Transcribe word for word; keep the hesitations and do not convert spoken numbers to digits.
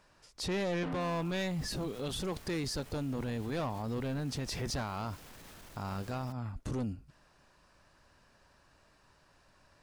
제 앨범에 수, 수록되어 있었던 노래고요. 노래는 제 제자가 부른